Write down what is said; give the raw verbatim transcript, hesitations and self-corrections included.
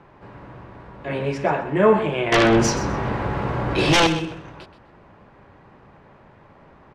I mean, he's got no hands. He